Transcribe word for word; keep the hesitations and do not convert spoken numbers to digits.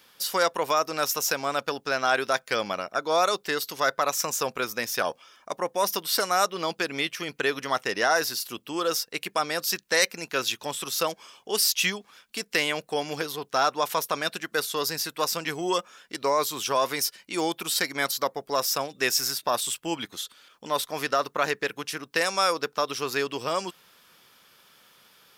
foi aprovado nesta semana pelo plenário da Câmara. Agora o texto vai para a sanção presidencial. A proposta do Senado não permite o emprego de materiais, estruturas, equipamentos e técnicas de construção hostil que tenham como resultado o afastamento de pessoas em situação de rua, idosos, jovens e outros segmentos da população desses espaços públicos. O nosso convidado para repercutir o tema é o deputado Joseildo Ramos.